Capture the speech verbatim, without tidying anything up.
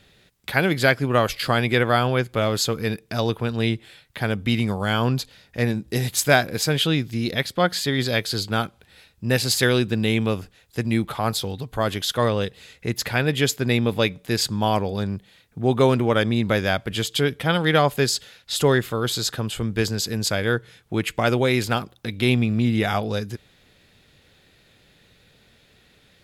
kind of exactly what I was trying to get around with, but I was so eloquently kind of beating around. And it's that essentially the Xbox Series X is not necessarily the name of the new console, the Project Scarlet. It's kind of just the name of like this model. And we'll go into what I mean by that. But just to kind of read off this story first, this comes from Business Insider, which, by the way, is not a gaming media outlet.